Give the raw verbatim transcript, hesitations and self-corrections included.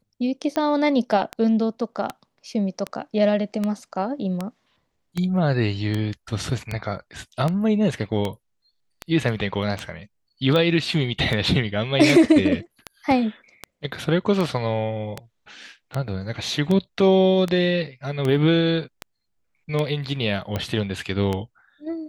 ゆうきさんは何か運動とか趣味とかやられてますか今？今で言うと、そうですね。なんか、あんまりないですか、こう、ゆうさんみたいにこう、なんですかね。いわゆる趣味みたいな趣味があんまりなくて、はい。なんかそれこそその、なんだろうね、なんか仕事で、あの、ウェブのエンジニアをしてるんですけど、